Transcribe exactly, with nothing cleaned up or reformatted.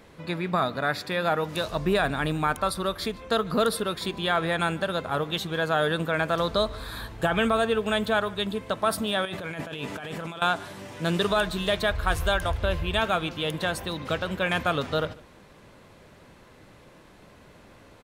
आरोग्य विभाग, राष्ट्रीय आरोग्य अभियान आणि माता सुरक्षित तर घर सुरक्षित या अभियानांतर्गत आरोग्य शिबिराचं आयोजन करण्यात आलं होतं। ग्रामीण भागातील रुग्णांच्या आरोग्याची तपासणी यावेळी करण्यात आली। कार्यक्रमाला नंदुरबार जिल्ह्याच्या खासदार डॉक्टर हिना गावित यांच्या हस्ते उद्घाटन करण्यात आलं। तर